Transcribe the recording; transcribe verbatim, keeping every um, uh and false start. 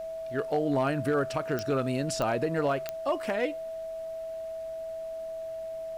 Your O-line, Vera Tucker's good on the inside. Then you're like, okay.